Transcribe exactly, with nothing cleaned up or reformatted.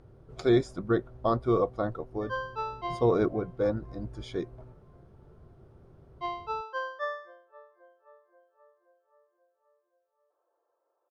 Place the brick onto a plank of wood so it would bend into shape.